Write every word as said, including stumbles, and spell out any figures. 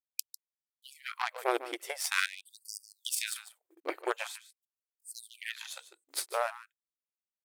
like for the P T side, he says, like, we're just, you're just a stud.